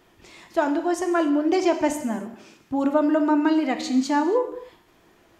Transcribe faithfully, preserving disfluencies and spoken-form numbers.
so అందుకోసం వాళ్ళు ముందే చెప్పేస్తున్నారు, పూర్వంలో మమ్మల్ని రక్షించావు,